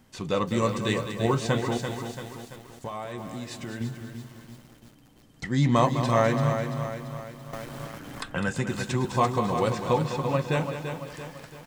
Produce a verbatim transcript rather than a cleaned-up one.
So that'll be on today at four Central, five Eastern, three Mountain Time, and I think it's two o'clock on the West Coast, something like that.